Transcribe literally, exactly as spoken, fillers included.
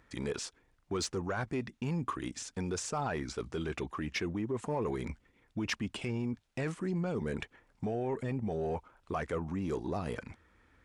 was the rapid increase in the size of the little creature we were following, which became every moment more and more like a real lion.